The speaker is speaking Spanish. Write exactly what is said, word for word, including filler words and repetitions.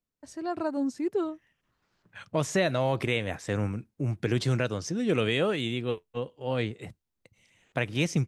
Hacer al ratoncito. O sea, no, créeme, hacer un, un peluche de un ratoncito, yo lo veo y digo, hoy, ¿para qué es